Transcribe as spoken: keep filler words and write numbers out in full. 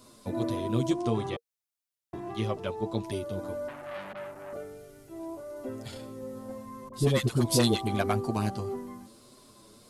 Cậu có thể nói giúp tôi vậy về hợp đồng của công ty tôi không? Sau này tôi không xen vào chuyện làm ăn của ba tôi.